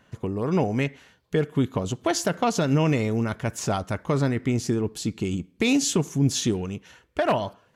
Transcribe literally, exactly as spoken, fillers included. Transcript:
col loro nome, per cui cosa? Questa cosa non è una cazzata, cosa ne pensi dello Psyche? Penso funzioni, però